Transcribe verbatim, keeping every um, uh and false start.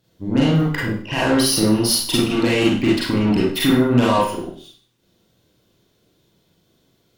Main comparisons to be made between the two novels.